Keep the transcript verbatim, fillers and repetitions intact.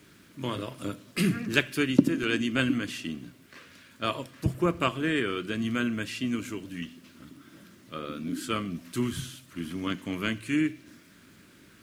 Bon, alors, euh, l'actualité de l'animal machine. Alors, pourquoi parler euh, d'animal machine aujourd'hui ? euh, Nous sommes tous plus ou moins convaincus